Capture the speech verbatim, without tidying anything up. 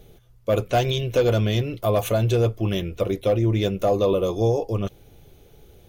Pertany íntegrament a la Franja de Ponent, territori oriental de l'Aragó, on es troba.